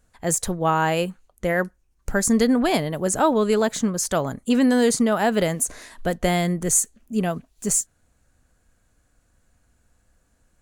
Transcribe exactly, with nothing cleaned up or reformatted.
as to why their person didn't win. And it was, oh, well, the election was stolen, even though there's no evidence. But then this, you know, this